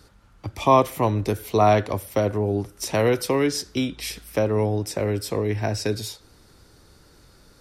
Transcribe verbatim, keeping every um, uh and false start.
Apart from the flag of federal territories, each federal territory has its